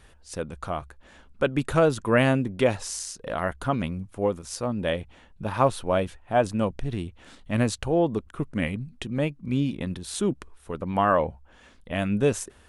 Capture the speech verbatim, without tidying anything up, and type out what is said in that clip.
said the Cock, "but because grand guests are coming for the Sunday, the housewife has no pity, and has told the cookmaid to make me into soup for the morrow, and this